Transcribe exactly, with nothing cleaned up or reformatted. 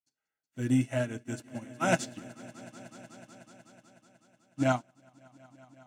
that he had at this point last year. Now,